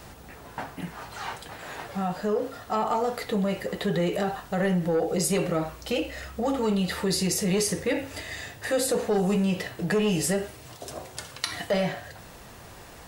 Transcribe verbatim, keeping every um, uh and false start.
Uh, hello, uh, I like to make today a rainbow zebra cake. What we need for this recipe? First of all, we need grease, a